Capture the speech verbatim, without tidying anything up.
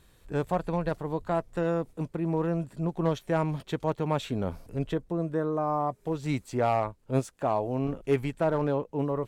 Foarte mult ne-a provocat, în primul rând, nu cunoșteam ce poate o mașină. Începând de la poziția în scaun, evitarea unor, unor